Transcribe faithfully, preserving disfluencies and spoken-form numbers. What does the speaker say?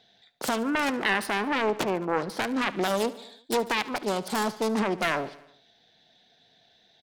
請問我想去屯門新合里，要搭乜嘢車先去到